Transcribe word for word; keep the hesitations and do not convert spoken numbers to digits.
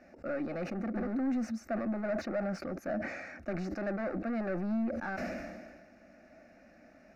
jiných interpretů, mm. že jsem se tam objevila třeba na sloce, takže to nebylo úplně nový a